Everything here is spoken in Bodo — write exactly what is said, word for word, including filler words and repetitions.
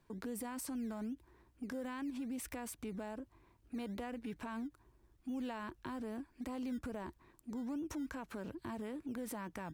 गोजा चन्दन, गोरान हिबिस्कास बिबार, मेद्दार बिफां, मुला आरो दालिमफोरा गुबुन फुंखाफोर आरो गोजा गाब।